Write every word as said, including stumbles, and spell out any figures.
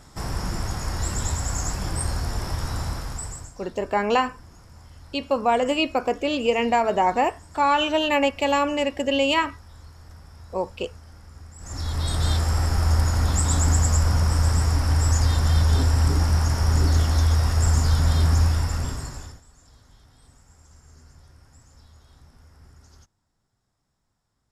கொடுத்துருக்காங்களா? இப்போ வலதுகை பக்கத்தில் இரண்டாவதாக கால்கள் நனைக்கலாம்னு இருக்குது இல்லையா? ஓகே,